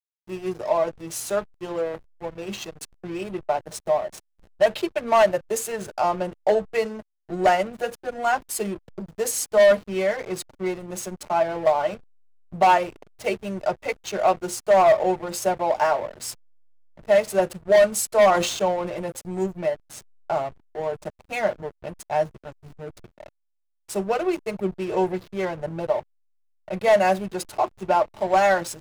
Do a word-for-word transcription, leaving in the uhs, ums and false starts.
These are the circular formations created by the stars. Now keep in mind that this is um, an open lens that's been left, so you, this star here is creating this entire line by taking a picture of the star over several hours. Okay, so that's one star shown in its movements, um, or its apparent movements as the Earth is rotating. So what do we think would be over here in the middle? Again, as we just talked about, Polaris is